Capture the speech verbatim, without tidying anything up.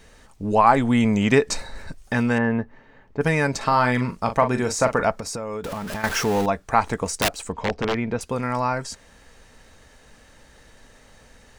why we need it. And then depending on time, I'll probably do a separate episode on actual like practical steps for cultivating discipline in our lives.